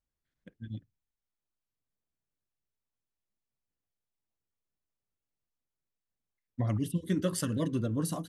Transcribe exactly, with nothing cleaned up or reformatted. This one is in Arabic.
ما هو البورصه ممكن تخسر برضه، ده البورصه